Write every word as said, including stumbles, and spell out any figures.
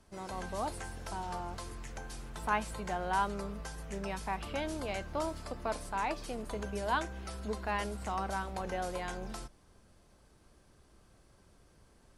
Norobos uh, size di dalam dunia fashion, yaitu super size, yang bisa dibilang bukan seorang model yang